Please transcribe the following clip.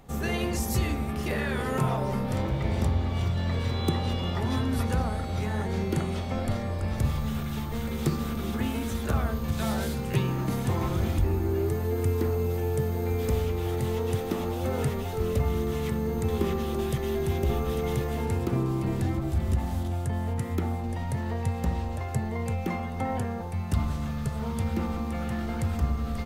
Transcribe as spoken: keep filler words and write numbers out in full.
Things to care of. One's dark and deep. Reads dark, dark dreams for you.